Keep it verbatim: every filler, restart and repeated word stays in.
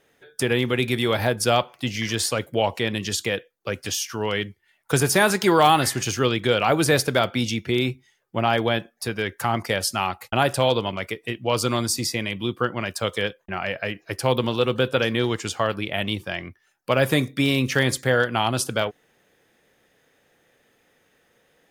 Did anybody give you a heads up? Did you just like walk in and just get like destroyed? Because it sounds like you were honest, which is really good. I was asked about B G P when I went to the Comcast knock, and I told them, I'm like, it, it wasn't on the C C N A blueprint when I took it. You know, I, I, I told them a little bit that I knew, which was hardly anything. But I think being transparent and honest about